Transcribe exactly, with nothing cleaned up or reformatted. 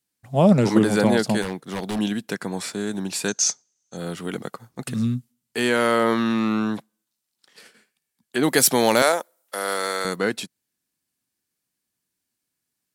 Ouais, on a joué les années, ok, donc genre deux mille huit, t'as commencé, deux mille sept, euh, jouer là-bas, quoi. Ok. Mm-hmm. Et, euh, et donc à ce moment-là, euh, bah, tu